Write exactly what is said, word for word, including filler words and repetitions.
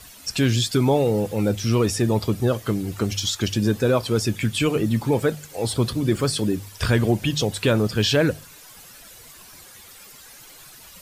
Parce que justement, on, on a toujours essayé d'entretenir, comme, comme je, ce que je te disais tout à l'heure, tu vois, cette culture. Et du coup, en fait, on se retrouve des fois sur des très gros pitchs, en tout cas à notre échelle.